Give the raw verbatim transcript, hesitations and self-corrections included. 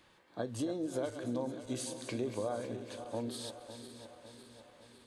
А день за окном истлевает, он